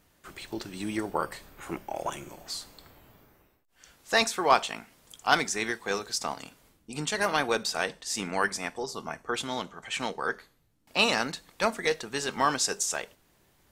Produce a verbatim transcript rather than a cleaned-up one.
for people to view your work from all angles. Thanks for watching. I'm Xavier Coelho-Castelni. You can check out my website to see more examples of my personal and professional work, and don't forget to visit Marmoset's site.